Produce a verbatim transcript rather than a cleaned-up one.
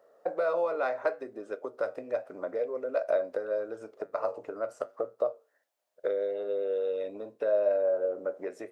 بقى هو اللي هيحدد إذا كنت هتنجح في المجال ولا لأ. أنت لازم تبقى حاطط لنفسك خطة، آه، إن أنت ما تجازفش